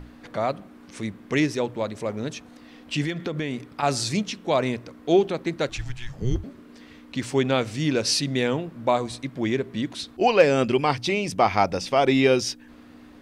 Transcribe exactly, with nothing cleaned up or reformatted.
Fui preso e autuado em flagrante. Tivemos também, às vinte e quarenta, outra tentativa de roubo, que foi na Vila Simeão, bairros Ipueira, Picos. O Leandro Martins Barradas Farias